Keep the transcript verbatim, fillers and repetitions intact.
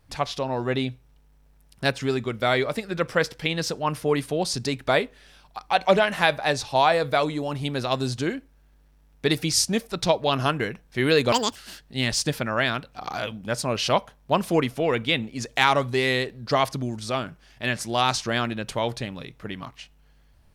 touched on already. That's really good value. I think the depressed penis at one forty-four, Sadiq Bey. I, I don't have as high a value on him as others do. But if he sniffed the top one hundred, if he really got yeah sniffing around, uh, that's not a shock. one forty-four, again, is out of their draftable zone. And it's last round in a twelve-team league, pretty much.